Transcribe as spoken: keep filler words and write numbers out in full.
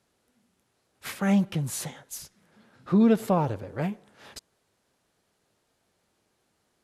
Frankincense. Who would have thought of it, right?